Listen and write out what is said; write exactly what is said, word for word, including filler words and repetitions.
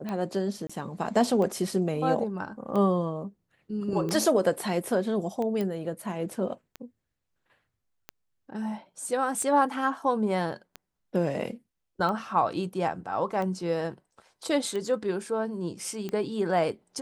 他的真实想法，但是我其实没有。我的妈，嗯，嗯，我这是我的猜测，这是我后面的一个猜测。哎，希望希望他后面对能好一点吧。我感觉确实，就比如说你是一个异类，就